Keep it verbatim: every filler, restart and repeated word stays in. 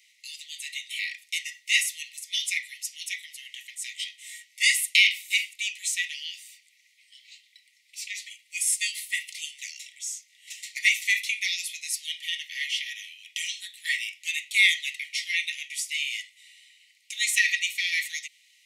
Both the ones I didn't have. And then this one was multi-creams. Multi-creams are a different section. This at fifty percent off, excuse me, was still fifteen dollars. I paid fifteen dollars for this one pan of eyeshadow. Don't regret it. But again, like, I'm trying to understand. three seventy-five for the